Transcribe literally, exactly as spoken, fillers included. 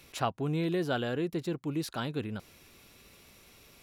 छापून येयले जाल्यारय तेचेर पुलीस कांय करिना.